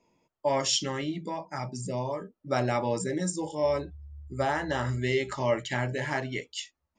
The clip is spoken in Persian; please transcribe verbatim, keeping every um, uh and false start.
آشنایی با ابزار و لوازم زغال و نحوه کارکرد هر یک.